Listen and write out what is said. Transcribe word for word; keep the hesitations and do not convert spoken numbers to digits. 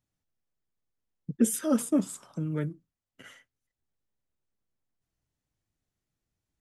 そうそうそう、ほんまに。